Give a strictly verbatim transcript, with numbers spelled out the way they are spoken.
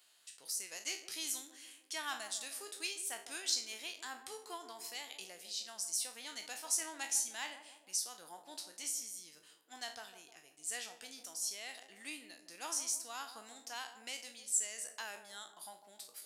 pour s'évader de prison. Car un match de foot, oui, ça peut générer un boucan d'enfer et la vigilance des surveillants n'est pas forcément maximale les soirs de rencontres décisives. On a parlé avec des agents pénitentiaires, l'une de leurs histoires remonte à mai deux mille seize à Amiens, rencontre